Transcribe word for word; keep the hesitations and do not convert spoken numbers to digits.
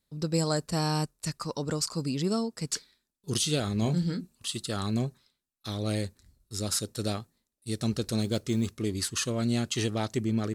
obdobie leta takou obrovskou výživou? Keď... Určite áno, uh-huh. určite áno, ale zase teda je tam tento negatívny vplyv vysušovania, čiže váty by mali